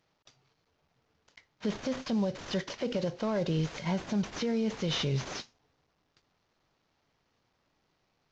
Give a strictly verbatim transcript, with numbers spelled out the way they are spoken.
The system with certificate authorities has some serious issues.